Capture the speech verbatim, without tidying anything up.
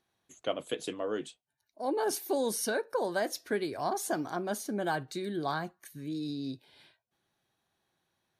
kind of fits in my route. Almost full circle. That's pretty awesome. I must admit, I do like the